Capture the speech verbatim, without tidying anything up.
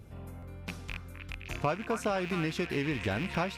Fabrika sahibi Neşet Evirgen, Kaş